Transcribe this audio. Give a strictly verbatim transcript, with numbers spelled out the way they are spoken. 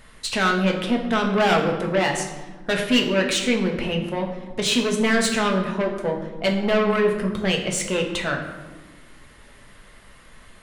Strong had kept on well with the rest. Her feet were extremely painful, but she was now strong and hopeful, and no word of complaint escaped her.